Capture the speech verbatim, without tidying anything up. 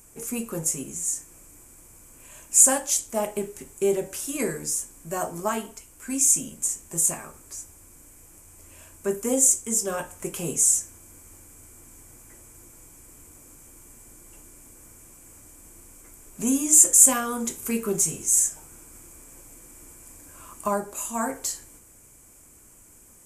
frequencies, such that it, it appears that light precedes the sounds. But this is not the case. These sound frequencies are part